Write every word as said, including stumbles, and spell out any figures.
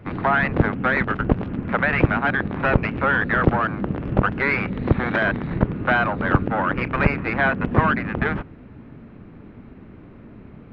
Inclined to favor committing the one hundred seventy-third Airborne Brigade to that battle, therefore. He believes he has authority to do so.